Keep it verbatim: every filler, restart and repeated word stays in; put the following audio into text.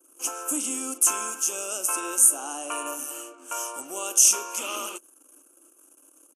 for you to just decide on what you're gonna